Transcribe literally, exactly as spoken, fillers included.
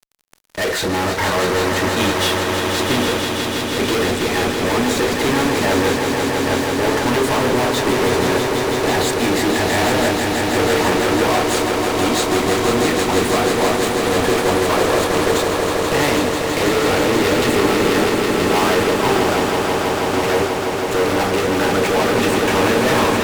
X amount of power going to each speaker. Again, if you have one sixteen on the cabinet, have four twenty-five watt speakers, that's easy to add for the one hundred watts. Each speaker will get twenty-five watts into twenty-five watt speakers. Bang! And you're running the F T live on. Okay? So you're not getting that much water if you turn it down.